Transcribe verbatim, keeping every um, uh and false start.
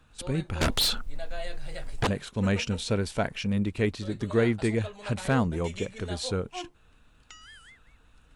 Spade, perhaps? An exclamation of satisfaction indicated that the gravedigger had found the object of his search.